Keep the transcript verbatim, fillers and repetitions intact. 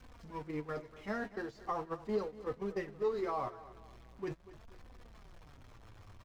movie where the characters are revealed for who they really are, with